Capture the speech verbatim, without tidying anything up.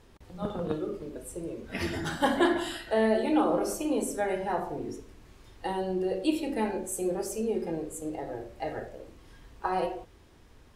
Not only looking, but singing. uh, you know, Rossini is very healthy music. And uh, if you can sing Rossini, you can sing ever, everything. I